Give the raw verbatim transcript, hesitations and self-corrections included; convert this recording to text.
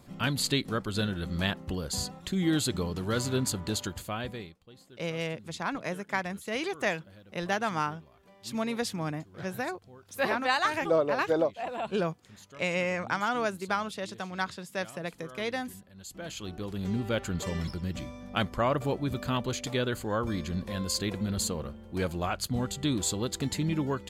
I'm State Representative Matt Bliss. Two years ago, the residents of District five A placed their trust in... ושאלנו איזה קדנס יעיל יותר. אלדד אמר, שמונים ושמונה, וזהו. סיימנו פרק. לא, לא, זה לא. לא. אמרנו, אז דיברנו שיש את המונח של self-selected cadence. And especially building a new veterans home in Bemidji. I'm proud of what we've accomplished together for our region and the state of Minnesota. We have lots more to do, so let's continue to work